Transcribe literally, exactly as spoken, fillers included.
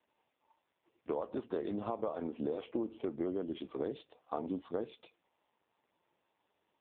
Dort ist er Inhaber eines Lehrstuhls für Bürgerliches Recht, Handelsrecht